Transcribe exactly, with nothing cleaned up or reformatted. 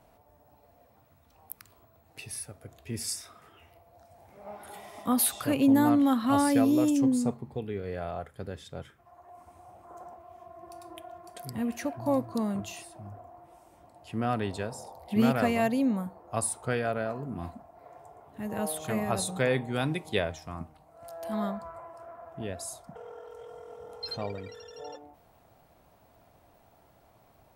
Pis sapık pis. Asuka Japonlar, inanma hain. Asyalılar çok sapık oluyor ya arkadaşlar. Abi çok korkunç. Kimi arayacağız? Kimi Rika'yı arayayım mı? Asuka'yı arayalım mı? Hadi Asuka'yı arayalım. Asuka'ya güvendik ya şu an. Tamam. Yes. Calling.